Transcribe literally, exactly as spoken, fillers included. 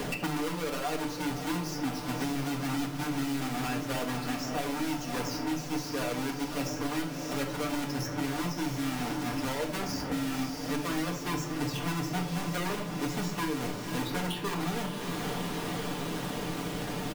em horários regísticos, em envolvimento mais áreas de saúde, assistência social e educação, naturalmente as crianças e os jovens, e reconhece esses municípios, então, esse selo. Nós estamos felizes